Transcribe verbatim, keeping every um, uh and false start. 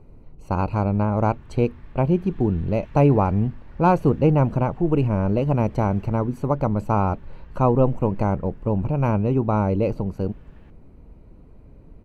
สาธารณรัฐเช็กประเทศญี่ปุ่นและไต้หวันล่าสุดได้นำคณะผู้บริหารและคณาจารย์คณะวิศวกรรมศาสตร์เข้าร่วมโครงการอบรมพัฒนานโยบายและส่งเสริม